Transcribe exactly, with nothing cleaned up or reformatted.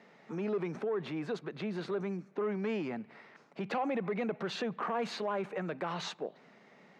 me living for Jesus, but Jesus living through me. And he taught me to begin to pursue Christ's life in the gospel.